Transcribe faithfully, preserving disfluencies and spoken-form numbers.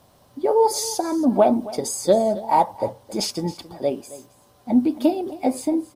Your son went to serve at the distant place, and became a